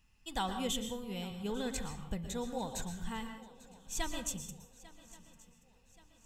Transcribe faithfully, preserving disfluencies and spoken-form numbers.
樱岛月神公园游乐场本周末重开，下面请。